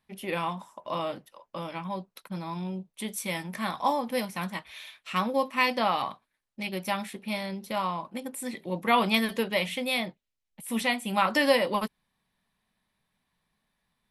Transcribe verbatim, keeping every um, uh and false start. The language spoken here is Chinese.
剧，然后呃呃，然后可能之前看，哦，对，我想起来，韩国拍的那个僵尸片叫那个字是我不知道我念的对不对，是念《釜山行》吗？对对，我